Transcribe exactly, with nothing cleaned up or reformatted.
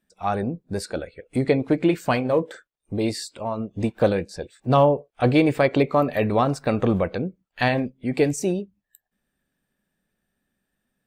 are in this color here. You can quickly find out based on the color itself. Now again, if I click on advanced control button, and you can see